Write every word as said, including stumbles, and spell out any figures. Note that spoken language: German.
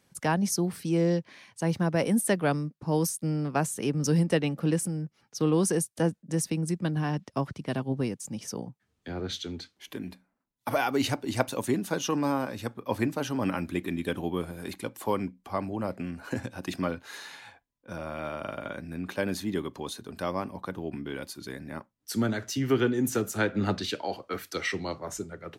gar nicht so viel, sag ich mal, bei Instagram posten, was eben so hinter den Kulissen so los ist. Das, deswegen sieht man halt auch die Garderobe jetzt nicht so. Ja, das stimmt. Stimmt. Aber, aber ich habe ich hab's auf jeden Fall schon mal, ich habe auf jeden Fall schon mal einen Anblick in die Garderobe. Ich glaube, vor ein paar Monaten hatte ich mal äh, ein kleines Video gepostet und da waren auch Garderobenbilder zu sehen, ja. Zu meinen aktiveren Insta-Zeiten hatte ich auch öfter schon mal was in der Garderobe.